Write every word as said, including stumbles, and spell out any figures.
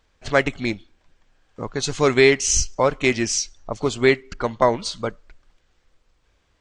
arithmetic mean. Okay, so for weights or kgs, of course weight compounds, but